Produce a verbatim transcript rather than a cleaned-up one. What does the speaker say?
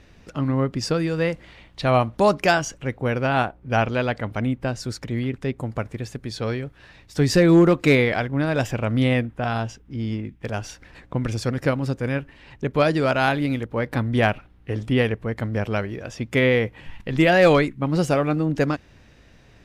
A un nuevo episodio de Chabán Podcast. Recuerda darle a la campanita, suscribirte y compartir este episodio. Estoy seguro que alguna de las herramientas y de las conversaciones que vamos a tener le puede ayudar a alguien y le puede cambiar el día y le puede cambiar la vida. Así que el día de hoy vamos a estar hablando de un tema